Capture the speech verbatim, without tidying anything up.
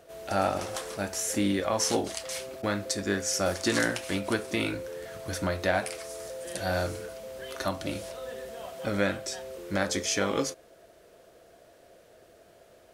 Uh, let's see, also went to this uh, dinner banquet thing with my dad. Um, company event, magic shows.